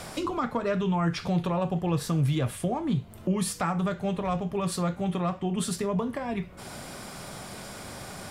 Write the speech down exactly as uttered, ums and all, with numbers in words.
Em como a Coreia do Norte controla a população via fome, o Estado vai controlar a população, vai controlar todo o sistema bancário.